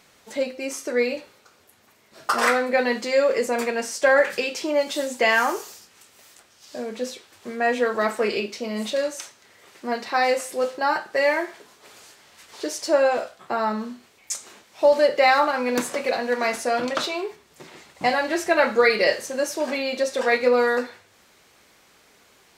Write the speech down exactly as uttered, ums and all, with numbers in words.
Take these three, and what I'm going to do is I'm going to start eighteen inches down. So just measure roughly eighteen inches. I'm going to tie a slip knot there. Just to um, hold it down, I'm going to stick it under my sewing machine, and I'm just going to braid it. So this will be just a regular